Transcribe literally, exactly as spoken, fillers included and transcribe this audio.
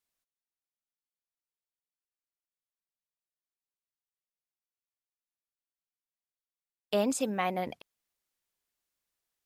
Ensimmäinen